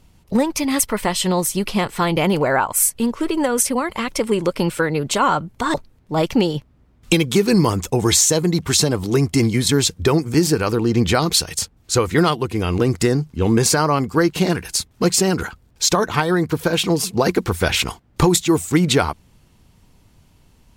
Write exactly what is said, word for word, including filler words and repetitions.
LinkedIn has professionals you can't find anywhere else, including those who aren't actively looking for a new job, but like me. In a given month, over seventy percent of LinkedIn users don't visit other leading job sites. So if you're not looking on LinkedIn, you'll miss out on great candidates like Sandra. Start hiring professionals like a professional. Post your free job.